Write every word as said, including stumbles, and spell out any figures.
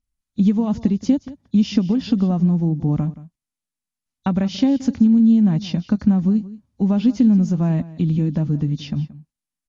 Его авторитет еще больше головного убора. Обращаются к нему не иначе, как на «вы», уважительно называя Ильей Давыдовичем.